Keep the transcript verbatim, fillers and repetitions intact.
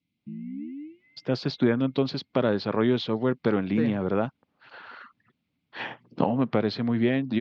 Estás estudiando entonces para desarrollo de software, pero en línea, Sí, ¿verdad? No, me parece muy bien.